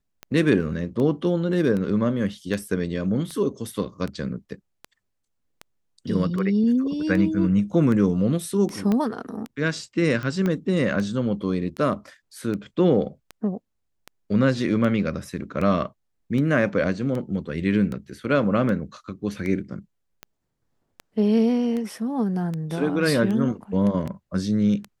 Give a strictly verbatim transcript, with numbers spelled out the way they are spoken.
レベルのね、同等のレベルの旨味を引き出すためには、ものすごいコストがかかっちゃうんだって。要は鶏肉とか豚肉の煮込む量をものすごく増やして、初めて味の素を入れたスープと同じ旨味が出せるから、みんなやっぱり味の素は入れるんだって。それはもうラーメンの価格を下げるため。えー、そうなんだ。それぐらい味の素は味に